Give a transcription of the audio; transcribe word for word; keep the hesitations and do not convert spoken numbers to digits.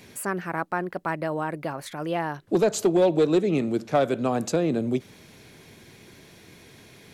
Pesan harapan kepada warga Australia. Well, that's the world we're living in with COVID nineteen and we